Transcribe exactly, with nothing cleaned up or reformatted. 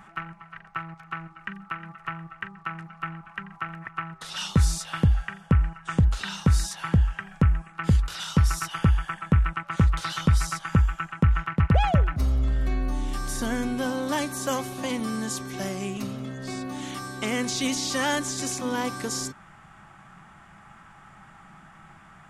Off in this place, and she shines just like a star.